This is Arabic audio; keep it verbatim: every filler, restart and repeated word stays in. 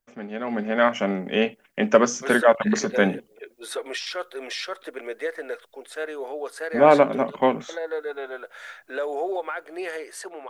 من هنا ومن هنا عشان ايه انت بس ترجع بالظبط تنبسط تاني. ال- بالظبط، مش شرط مش شرط بالماديات انك تكون ثري وهو ثري لا لا عشان لا ترضى. خالص. لا لا لا لا لا لا. لو هو معاه جنيه هيقسمه